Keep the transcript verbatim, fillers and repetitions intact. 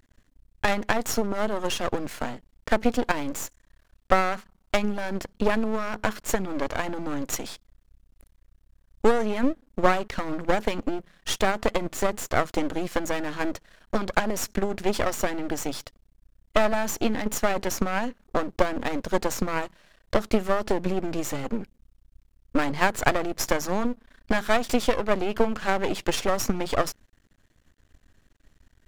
Ein allzu mörderischer Unfall. Kapitel eins. Bath, England, Januar achtzehnhunderteinundneunzig. William Viscount Worthington starrte entsetzt auf den Brief in seiner Hand, und alles Blut wich aus seinem Gesicht. Er las ihn ein zweites Mal und dann ein drittes Mal, doch die Worte blieben dieselben. »Mein herzallerliebster Sohn, nach reichlicher Überlegung habe ich beschlossen, mich aus